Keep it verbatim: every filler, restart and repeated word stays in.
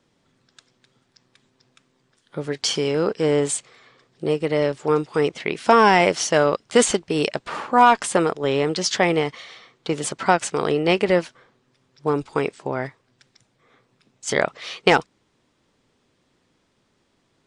over two is negative one point three five. So this would be approximately, I'm just trying to do this approximately, negative one point four zero. Now,